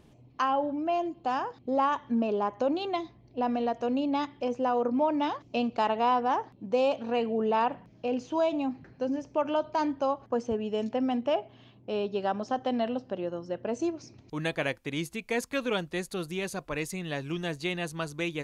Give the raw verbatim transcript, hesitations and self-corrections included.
aumenta la melatonina. La melatonina es la hormona encargada de regular el sueño. Entonces, por lo tanto, pues evidentemente eh, llegamos a tener los periodos depresivos. Una característica es que durante estos días aparecen las lunas llenas más bellas